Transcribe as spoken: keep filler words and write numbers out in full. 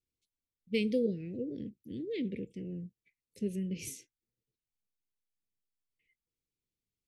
Vendo aula? Não lembro dela fazendo isso.